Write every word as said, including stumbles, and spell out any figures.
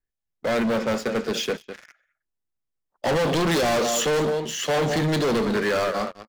Galiba felsefe taşı. Ama dur ya, son son filmi de olabilir ya.